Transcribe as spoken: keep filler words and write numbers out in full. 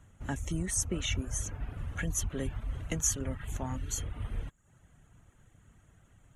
A few species, principally insular forms.